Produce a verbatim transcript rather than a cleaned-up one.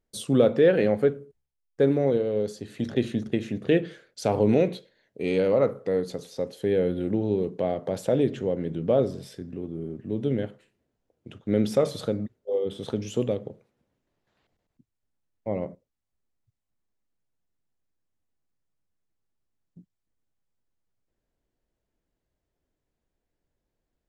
sous la terre et en fait, tellement euh, c'est filtré, filtré, filtré, ça remonte et euh, voilà, t'as- ça, ça te fait euh, de l'eau euh, pas, pas salée, tu vois, mais de base, c'est de l'eau de, de l'eau de mer. Donc même ça, ce serait, de- euh, ce serait du soda, quoi. Voilà.